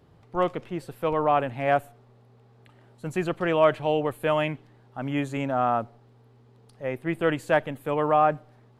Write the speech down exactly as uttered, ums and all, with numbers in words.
broke a piece of filler rod in half. Since these are pretty large hole we're filling, I'm using uh, a three thirty-second filler rod.